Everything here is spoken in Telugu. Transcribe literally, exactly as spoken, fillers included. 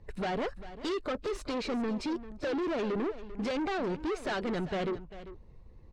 ద్వారా ఈ కొత్త స్టేషన్ నుంచి తొలి రైలును జెండా ఊపి సాగనంపారు.